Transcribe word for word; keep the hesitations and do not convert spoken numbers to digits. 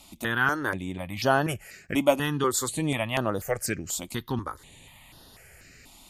di Teheran, Ali Larijani, ribadendo il sostegno iraniano alle forze russe che combattono.